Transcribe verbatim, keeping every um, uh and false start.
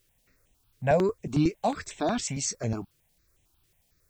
Nou die agt versies in